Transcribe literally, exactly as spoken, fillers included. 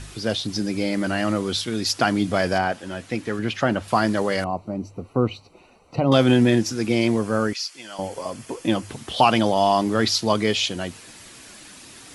possessions in the game, and Iona was really stymied by that. And I think they were just trying to find their way in offense. The first ten, eleven minutes of the game were very, you know, uh, you know, plotting along, very sluggish. And I,